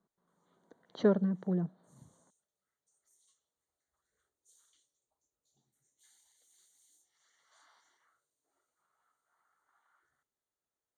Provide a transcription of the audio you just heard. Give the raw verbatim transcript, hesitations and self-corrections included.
Черная пуля.